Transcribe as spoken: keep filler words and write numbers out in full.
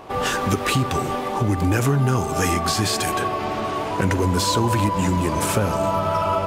The people who would never know they existed. And when the Soviet Union fell,